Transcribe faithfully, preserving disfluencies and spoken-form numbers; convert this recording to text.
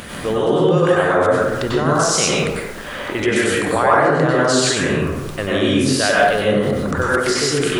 The little boat, however, did not sink. It drifted quietly downstream, and the youth sat in in perfect safety